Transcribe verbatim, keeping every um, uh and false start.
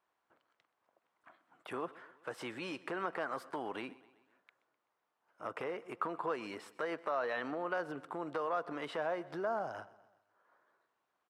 شوف، فسي في كل ما كان اسطوري اوكي يكون كويس. طيب يعني مو لازم تكون دورات ومعي شهايد، لا